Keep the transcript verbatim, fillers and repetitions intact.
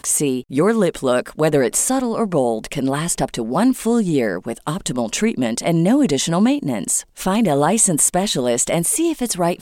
See, your lip look, whether it's subtle or bold, can last up to one full year with optimal treatment and no additional maintenance. Find a licensed specialist and see if it's right